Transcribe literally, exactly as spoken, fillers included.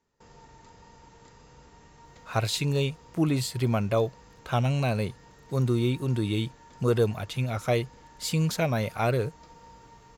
हारसिङै पुलिस रिमान्दआव थानांनानै उन्दुयै उन्दुयै मोदोम आथिं आखाय सिं सानाय आरो